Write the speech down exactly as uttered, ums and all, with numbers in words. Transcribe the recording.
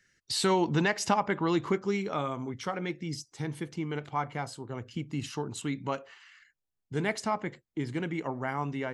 So the next topic really quickly, um, we try to make these ten, fifteen minute podcasts. So we're going to keep these short and sweet, but the next topic is going to be around the